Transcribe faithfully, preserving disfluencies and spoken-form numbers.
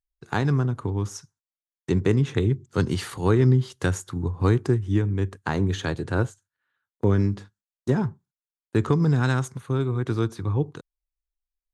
einem meiner Co-Hosts, dem Benny Shay. Und ich freue mich, dass du heute hier mit eingeschaltet hast. Und ja, willkommen in der allerersten Folge. Heute soll es überhaupt